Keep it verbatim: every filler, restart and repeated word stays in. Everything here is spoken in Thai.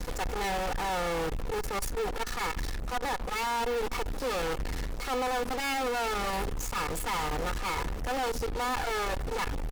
จากในเอ่อในเฟซบุ๊กอะค่ะเขาบอกว่ามีแพ็กเกจทำอะไรก็ได้เลยสามแสนนะคะก็เลยคิดว่าเอออยาก